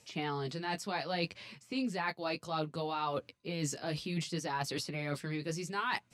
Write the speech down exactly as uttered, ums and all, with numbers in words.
challenge. And that's why, like, seeing Zach Whitecloud go out is a huge disaster scenario for me because he's not